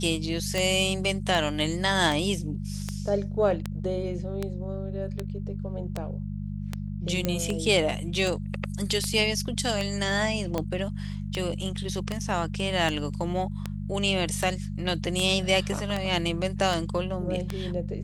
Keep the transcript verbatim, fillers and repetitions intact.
que ellos se inventaron el nadaísmo. Tal cual, de eso mismo era lo que te comentaba. Yo El ni nadaísmo. siquiera, yo, yo sí había escuchado el nadaísmo, pero yo incluso pensaba que era algo como universal. No tenía idea que se lo habían inventado en Colombia. Imagínate,